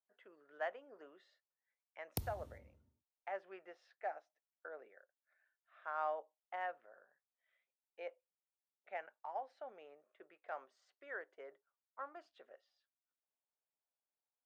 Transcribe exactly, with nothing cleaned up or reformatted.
to letting loose and celebrating, as we discussed earlier. However, it can also mean to become spirited or mischievous.